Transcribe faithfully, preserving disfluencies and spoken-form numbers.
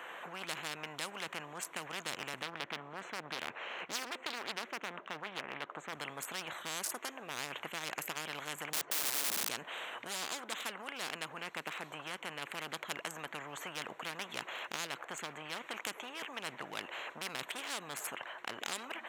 تحويلها من دولة مستوردة إلى دولة مصدرة يمثل إضافة قوية للاقتصاد المصري، خاصة مع ارتفاع أسعار الغاز المصري. وأوضح الملا أن هناك تحديات فرضتها الأزمة الروسية الأوكرانية على اقتصاديات الكثير من الدول بما فيها مصر، الأمر